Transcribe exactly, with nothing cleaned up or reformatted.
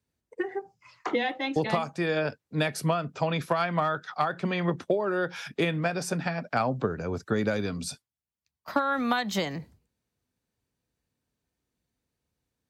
Yeah, thanks, We'll guys. talk to you next month. Tony Frymark, our community reporter in Medicine Hat, Alberta, with great items. Curmudgeon.